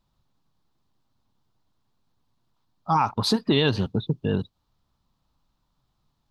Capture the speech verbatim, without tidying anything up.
Ah, com certeza, com certeza.